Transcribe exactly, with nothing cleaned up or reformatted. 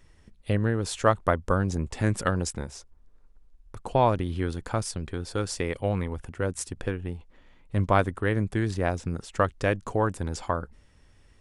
Amory was struck by Burns' intense earnestness, the quality he was accustomed to associate only with the dread stupidity, and by the great enthusiasm that struck dead chords in his heart.